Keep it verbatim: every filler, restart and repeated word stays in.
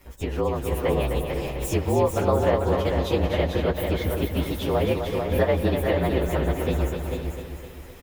В тяжелом состоянии. Всего, продолжая получать лечение, порядка двадцати шести тысяч человек заразились коронавирусом населения.